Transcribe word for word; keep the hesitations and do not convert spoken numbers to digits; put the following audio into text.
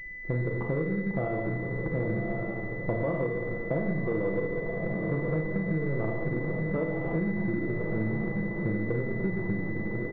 and the coding pad and above it and below it, the pressure velocity starts into an infinite distance.